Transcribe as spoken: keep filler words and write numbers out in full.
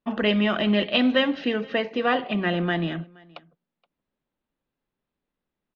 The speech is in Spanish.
un premio en el Emden Film Festival en Alemania.